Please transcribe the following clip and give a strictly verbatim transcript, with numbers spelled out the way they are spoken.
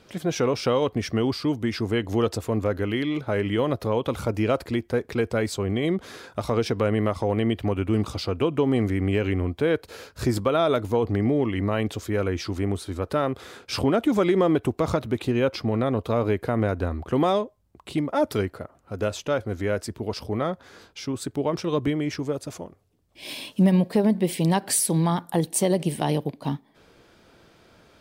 לפני שלוש שעות נשמעו שוב ביישובי גבול הצפון והגליל העליון התראות על חדירת כלי, כלי טייס עוינים, אחרי שבימים האחרונים התמודדו עם חשדות דומים ועם ירי נונטט, חיזבאללה על הגבעות ממול, עם עין צופייה ליישובים וסביבתם. שכונת יובלים המטופחת בקריית שמונה נותרה ריקה מאדם, כלומר כמעט ריקה. הדס שטייף מביאה את סיפור השכונה, שהוא סיפורם של רבים מיישובי הצפון. היא ממוקמת בפינה קסומה על צל הגבעה ירוקה.